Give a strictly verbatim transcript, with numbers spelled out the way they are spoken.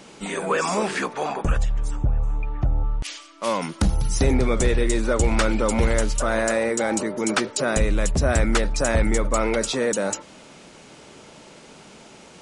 Yeah, we move your bombo, brother. Um, sindi maberekeza kumanda muhaz fire kanti kunditayila time ya time yobanga cheddar.